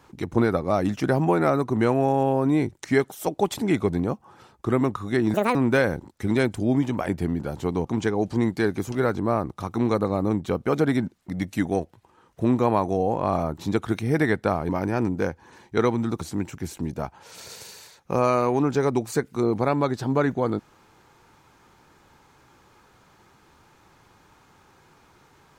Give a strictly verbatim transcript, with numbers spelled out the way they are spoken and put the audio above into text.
이렇게 보내다가 일주일에 한 번이라도 그 명언이 귀에 쏙 꽂히는 게 있거든요. 그러면 그게 인사하는데 굉장히 도움이 좀 많이 됩니다. 저도 가끔 제가 오프닝 때 이렇게 소개를 하지만 가끔 가다가는 진짜 뼈저리게 느끼고 공감하고 아 진짜 그렇게 해야 되겠다 많이 하는데 여러분들도 그랬으면 좋겠습니다. 아, 오늘 제가 녹색 그 바람막이 잠바를 입고 왔는데